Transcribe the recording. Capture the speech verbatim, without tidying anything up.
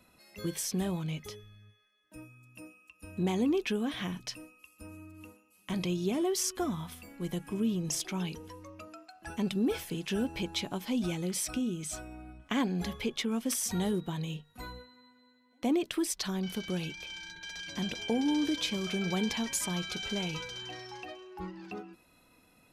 with snow on it. Melanie drew a hat and a yellow scarf with a green stripe. And Miffy drew a picture of her yellow skis and a picture of a snow bunny. Then it was time for break, and all the children went outside to play.